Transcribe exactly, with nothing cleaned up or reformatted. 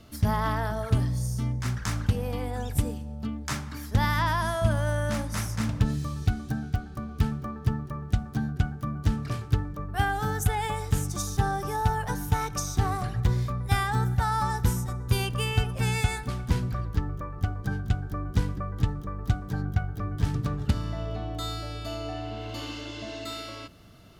Flowers, guilty flowers, roses to show your affection. Now thoughts are digging in.